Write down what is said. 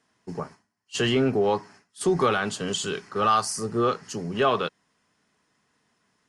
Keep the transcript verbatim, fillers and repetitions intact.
图馆，是英国苏格兰城市格拉斯哥主要的